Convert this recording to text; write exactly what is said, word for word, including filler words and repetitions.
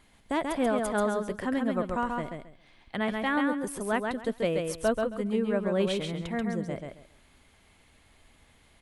That tale tells of the coming of a prophet, and I found that the Select of the Faith spoke of the new revelation in terms of it.